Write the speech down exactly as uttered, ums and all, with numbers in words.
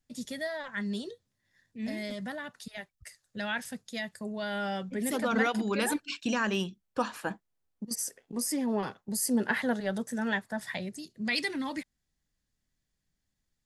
نادي كده على النيل. امم آه بلعب كياك، لو عارفة الكياك، هو نفسي بنركب مركب اجربه، لازم كده. تحكي لي عليه، تحفة. بص بصي هو بصي من احلى الرياضات اللي انا لعبتها في حياتي، بعيدا ان هو